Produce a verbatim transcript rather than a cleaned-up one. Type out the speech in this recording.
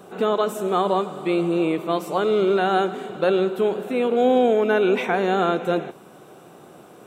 ذكر اسم ربه فصلى بل تؤثرون الحياة